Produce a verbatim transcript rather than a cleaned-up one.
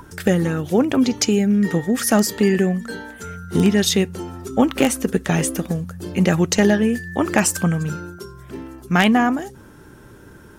Quelle rund um die Themen Berufsausbildung, Leadership und Gästebegeisterung in der Hotellerie und Gastronomie. Mein Name